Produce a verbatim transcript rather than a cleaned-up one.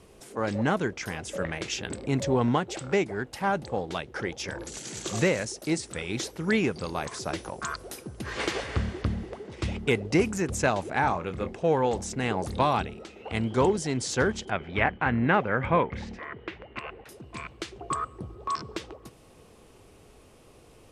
for another transformation into a much bigger tadpole-like creature. This is phase three of the life cycle. It digs itself out of the poor old snail's body and goes in search of yet another host.